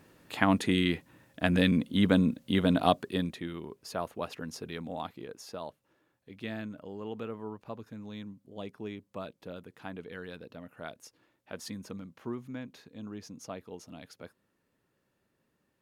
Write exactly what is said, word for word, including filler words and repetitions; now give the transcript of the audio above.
County, and then even even up into southwestern city of Milwaukee itself. Again, a little bit of a Republican lean likely, but uh, the kind of area that Democrats have seen some improvement in recent cycles, and I expect